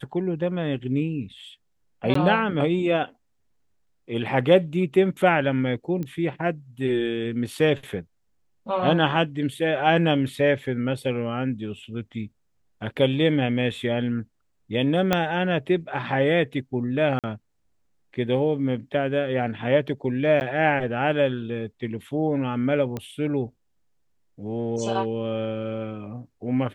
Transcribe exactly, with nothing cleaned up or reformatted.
كله ده ما يغنيش. اي اه. نعم، هي الحاجات دي تنفع لما يكون في حد آه، مسافر. اه. انا حد مسا... انا مسافر مثلا وعندي اسرتي، اكلمها ماشي يعني. يعني انما انا تبقى حياتي كلها كده، هو من بتاع ده يعني، حياتي كلها قاعد على التليفون وعمال ابص له و... صح. و... وما